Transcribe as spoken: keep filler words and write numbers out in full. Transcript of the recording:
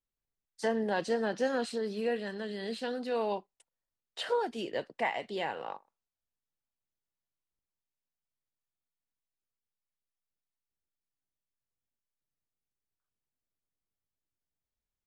真的真的真的是一个人的人生就彻底的改变了。